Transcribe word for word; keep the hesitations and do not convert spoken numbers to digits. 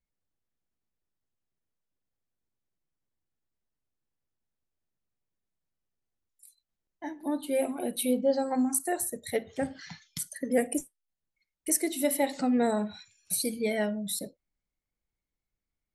Ah bon, tu es, tu es déjà en master, c'est très bien. C'est très bien. Qu'est-ce qu'est-ce que tu veux faire comme euh, filière? Je sais